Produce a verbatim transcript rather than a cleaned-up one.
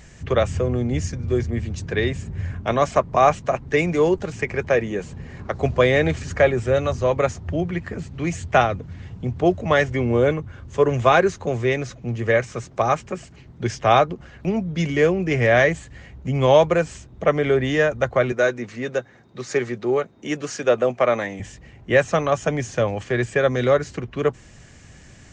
Faturação no início de dois mil e vinte e três, a nossa pasta atende outras secretarias, acompanhando e fiscalizando as obras públicas do Estado. Em pouco mais de um ano, foram vários convênios com diversas pastas do Estado, um bilhão de reais em obras para melhoria da qualidade de vida do servidor e do cidadão paranaense. E essa é a nossa missão, oferecer a melhor estrutura